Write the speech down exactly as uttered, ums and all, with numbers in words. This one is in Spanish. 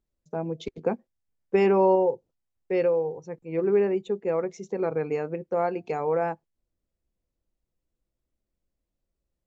estaba muy chica, pero, pero, o sea, que yo le hubiera dicho que ahora existe la realidad virtual y que ahora